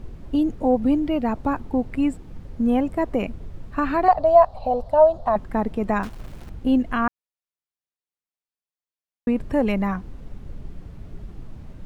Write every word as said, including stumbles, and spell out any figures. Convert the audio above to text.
ᱤᱧ ᱳᱵᱷᱮᱱ ᱨᱮ ᱨᱟᱯᱟᱜ ᱠᱩᱠᱤᱡ ᱧᱮᱞ ᱠᱟᱛᱮ ᱦᱟᱦᱟᱲᱟᱜ ᱨᱮᱭᱟᱜ ᱦᱮᱞᱠᱟᱣᱤᱧ ᱟᱴᱠᱟᱨ ᱠᱮᱫᱟ ᱾ ᱤᱧ ᱟᱨ ᱵᱤᱨᱛᱷᱟᱹ ᱞᱮᱱᱟ ᱾